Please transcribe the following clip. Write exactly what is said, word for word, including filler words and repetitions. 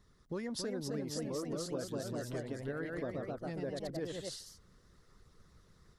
Williamson and Lee slowed the sledges and were getting very clever in the expedition.